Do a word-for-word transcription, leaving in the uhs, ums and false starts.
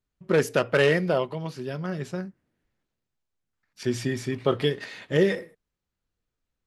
Prestaprenda o cómo se llama esa. Sí, sí, sí, porque eh,